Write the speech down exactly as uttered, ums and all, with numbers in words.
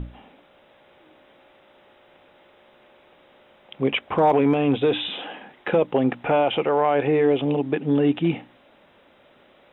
which probably means this coupling capacitor right here is a little bit leaky.